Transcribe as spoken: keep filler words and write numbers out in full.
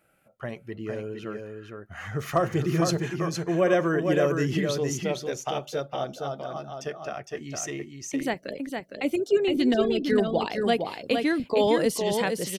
prank videos, prank videos or, or fart videos, or, videos or, or whatever, or whatever, you know, the usual, you know, the stuff usual that stuff pops up on, on, on, on TikTok, TikTok that you see. You see. Exactly, exactly. I think you need I to know, like, your know, why. Like, why. If, like, your goal if your is goal to just have this